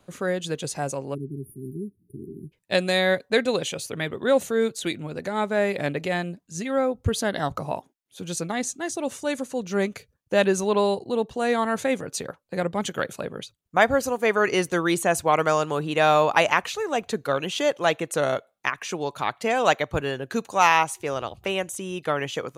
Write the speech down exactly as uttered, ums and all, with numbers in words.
fridge that just has a little bit of flavor. And they're they're delicious. They're made with real fruit, sweetened with agave, and again, zero percent alcohol. So just a nice, nice little flavorful drink that is a little little play on our favorites here. They got a bunch of great flavors. My personal favorite is the Recess Watermelon Mojito. I actually like to garnish it like it's a actual cocktail. Like I put it in a coupe glass, feeling all fancy, garnish it with